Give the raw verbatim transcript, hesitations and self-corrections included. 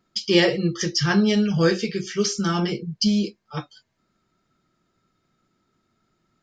der in Britannien häufige Flussname Dee ab.